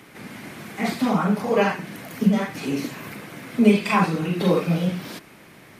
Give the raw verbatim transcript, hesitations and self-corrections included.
E sto ancora in attesa. Nel caso ritorni,